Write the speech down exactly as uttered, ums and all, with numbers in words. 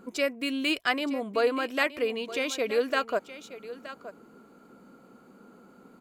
चे दिल्ली आनी मुंबय मदल्या ट्रेनीचें शॅड्युल दाखय